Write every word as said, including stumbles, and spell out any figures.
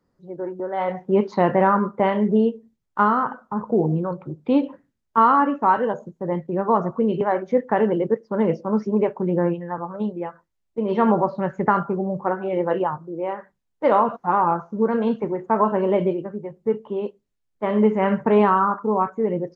genitori violenti, eccetera, tendi a, alcuni, non tutti, a rifare la stessa identica cosa, quindi ti vai a ricercare delle persone che sono simili a quelli che avevi nella tua famiglia. Quindi diciamo possono essere tante comunque alla fine le variabili, eh. Però c'ha sicuramente questa cosa che lei deve capire perché tende sempre a trovarsi delle persone